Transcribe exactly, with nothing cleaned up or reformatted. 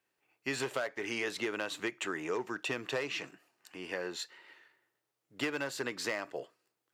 is the fact that He has given us victory over temptation. He has given us an example